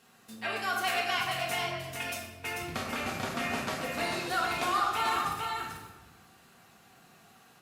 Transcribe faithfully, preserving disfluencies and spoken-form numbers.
And we're gonna take it back, take it back.